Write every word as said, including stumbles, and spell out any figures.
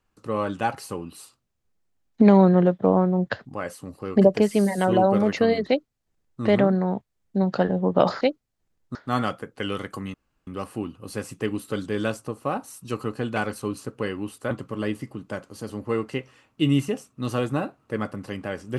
Probado el Dark Souls. No, no lo he probado nunca. Buah, es un juego que Mira te que sí me han hablado súper mucho de recomiendo. ese, pero Ujú. no, nunca lo he jugado. ¿Sí? No, no, te, te lo recomiendo a full. O sea, si te gustó el de Last of Us, yo creo que el Dark Souls te puede gustar por la dificultad. O sea, es un juego que inicias, no sabes nada, te matan treinta veces.